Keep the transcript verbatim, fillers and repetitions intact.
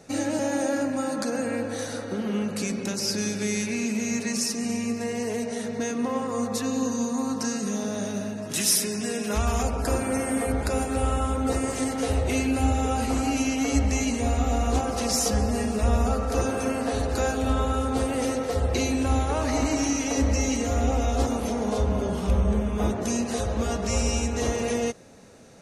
मगर उनकी तस्वीर सीने में मौजूद है, जिसने लाकर कलाम इलाही दिया, जिसने लाकर कलाम इलाही दिया, वो मोहम्मद मदीने